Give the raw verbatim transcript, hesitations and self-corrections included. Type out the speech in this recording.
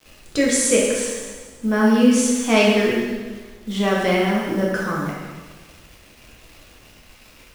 Chapter six. Marius Haggard, Javert le Comic.